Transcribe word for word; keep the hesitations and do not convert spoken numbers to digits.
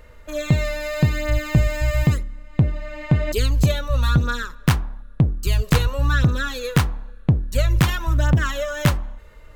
Jem jemu mama, jem jemu mama yo, jem jemu baba yo.